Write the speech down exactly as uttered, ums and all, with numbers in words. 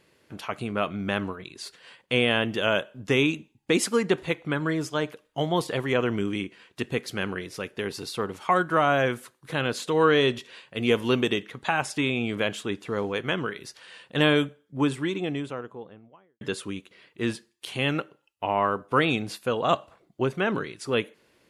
I'm talking about memories. And uh, they basically depict memories like almost every other movie depicts memories. Like there's this sort of hard drive kind of storage, and you have limited capacity, and you eventually throw away memories. And I was reading a news article in Wired this week, is can our brains fill up with memories? Like,